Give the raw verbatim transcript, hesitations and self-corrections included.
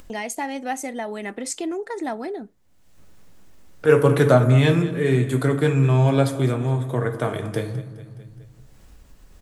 Venga, esta vez va a ser la buena, pero es que nunca es la buena. Pero porque también eh, yo creo que no las cuidamos correctamente.